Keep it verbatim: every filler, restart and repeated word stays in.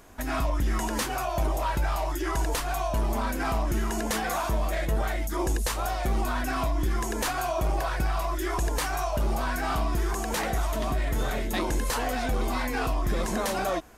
I know you know, I know you know, I know you know, that Grey Goose. I know you know, I know you know, I know you know, that Grey Goose. I know you know.